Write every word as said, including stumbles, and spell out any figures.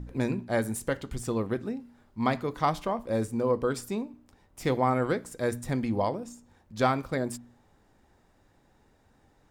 as Inspector Priscilla Ridley, Michael Kostroff as Noah Burstein, Tijuana Ricks as Tembi Wallace, John Clarence